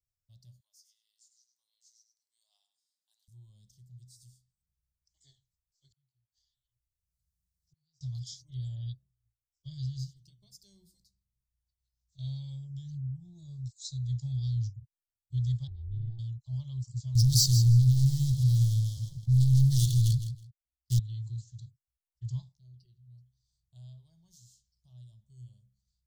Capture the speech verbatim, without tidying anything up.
amateur, quoi. C'est, je joue, je joue plus à un niveau euh, très compétitif. Ok, ok, ok. Ça marche. Et, euh... Ouais, vas-y, vas-y. Tu joues quel poste euh, au foot? euh, ben, je joue, euh, ça dépend en vrai. Je me dépanne, mais euh, en vrai, là où je préfère jouer, c'est au milieu, euh, milieu et, et, et, et gauche plutôt. Et toi? Ok, ouais. Euh, ouais, moi, je, pareil, un peu, euh,